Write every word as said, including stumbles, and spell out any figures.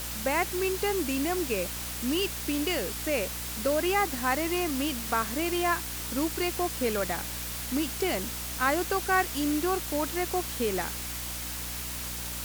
Badminton दिनम गे मीद पिंडा से दरिया धारे रे मीद बाहरे रेया रूप रे को खेलोडा मिदटन आयतकार इनडोर कोर्ट रे को खेला।